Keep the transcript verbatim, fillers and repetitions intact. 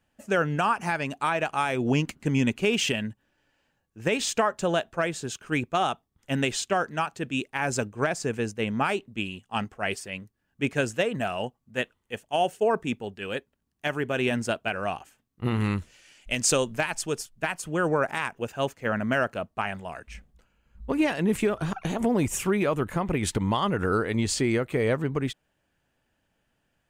If they're not having eye-to-eye wink communication, they start to let prices creep up, and they start not to be as aggressive as they might be on pricing because they know that if all four people do it, everybody ends up better off. Mm-hmm. And so that's what's that's where we're at with healthcare in America, by and large. Well, yeah, and if you have only three other companies to monitor and you see, okay, everybody's